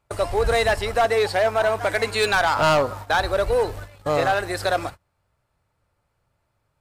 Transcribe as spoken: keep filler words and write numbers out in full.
ఒక కూతురైన సీతాదేవి స్వయంవరం ప్రకటించి ఉన్నారా? దాని కొరకు జనాలను తీసుకురమ్మా.